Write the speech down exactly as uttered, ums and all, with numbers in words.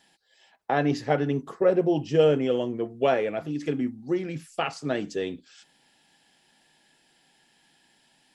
And he's had an incredible journey along the way. And I think it's going to be really fascinating